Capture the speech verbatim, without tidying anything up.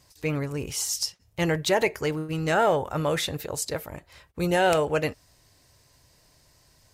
being released. Energetically, we know emotion feels different. We know what an